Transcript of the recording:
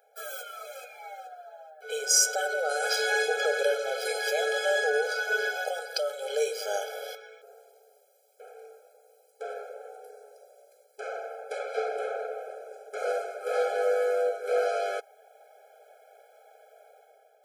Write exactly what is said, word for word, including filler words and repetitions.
Está no ar o programa Vivendo no Amor com Antônio Leiva.